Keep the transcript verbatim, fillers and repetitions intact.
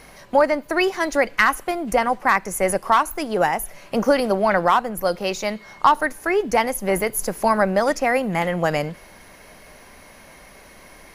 More than three hundred Aspen dental practices across the U S, including the Warner Robins location, offered free dentist visits to former military men and women.